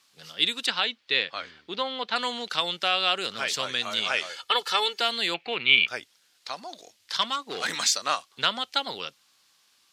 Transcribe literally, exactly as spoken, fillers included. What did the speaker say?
入り口入って、はい、うどんを頼むカウンターがあるよね、はい、正面に、はいはいはい、あのカウンターの横に、はい、卵卵ありましたな。生卵だ